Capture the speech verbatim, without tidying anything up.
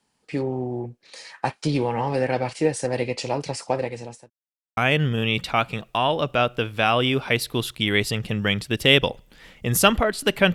più attivo, no? Vedere la partita e sapere che c'è l'altra squadra che se la sta. Ryan Mooney talking all about the value high school ski racing can bring to the table. In some parts of the country,